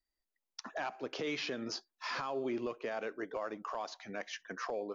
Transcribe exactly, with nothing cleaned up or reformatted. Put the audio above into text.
applications how we look at it regarding cross-connection control